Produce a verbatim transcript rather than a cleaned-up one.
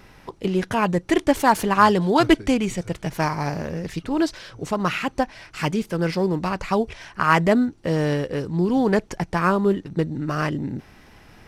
اللي قاعدة ترتفع في العالم وبالتالي سترتفع في تونس. وفما حتى حديث نرجعون من بعد حول عدم مرونة التعامل مع